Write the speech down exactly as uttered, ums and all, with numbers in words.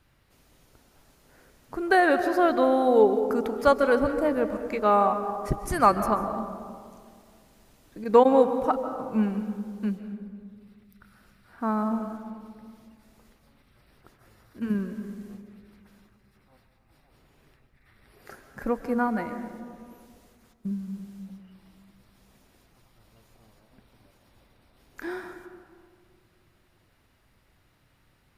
근데 웹소설도 그 독자들의 선택을 받기가 쉽진 않잖아. 이게 너무 파, 음, 음. 아, 음. 그렇긴 하네.